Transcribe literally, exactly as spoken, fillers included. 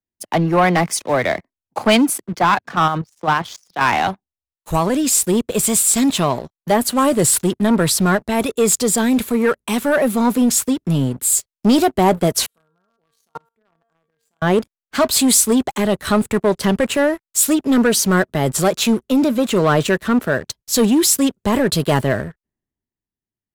on your next order. Quince.com slash style. Quality sleep is essential. That's why the Sleep Number Smart Bed is designed for your ever-evolving sleep needs. Need a bed that's firmer or softer on either side? Helps you sleep at a comfortable temperature? Sleep Number Smart Beds let you individualize your comfort, so you sleep better together.